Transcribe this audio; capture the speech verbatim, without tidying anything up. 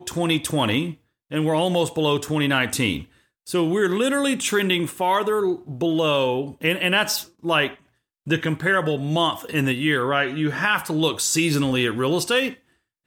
twenty twenty, and we're almost below twenty nineteen. So we're literally trending farther below, and, and that's like the comparable month in the year, right? You have to look seasonally at real estate.